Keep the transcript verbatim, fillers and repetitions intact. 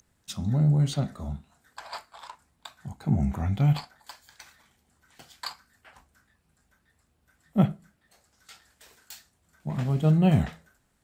somewhere. Where's that gone? Oh, come on, Grandad. Huh. What have I done there?